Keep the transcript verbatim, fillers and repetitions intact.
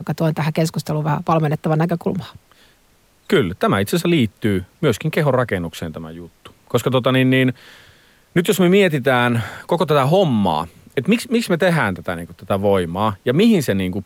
joka tuo tähän keskusteluun vähän valmennettavan näkökulmaa. Kyllä, tämä itse asiassa liittyy myöskin kehonrakennukseen tämä juttu. Koska tota niin, niin nyt jos me mietitään koko tätä hommaa, että miksi, miksi me tehdään tätä, niin kuin, tätä voimaa ja mihin se niin kuin,